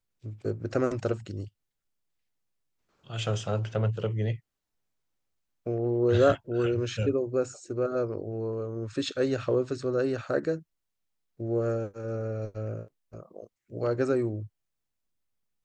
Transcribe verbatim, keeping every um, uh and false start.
ب تمن تلاف جنيه. عشر ساعات بتمن تلاف جنيه؟ ولا ومش كده وبس بقى، ومفيش أي حوافز ولا أي حاجة، و... وأجازة يوم.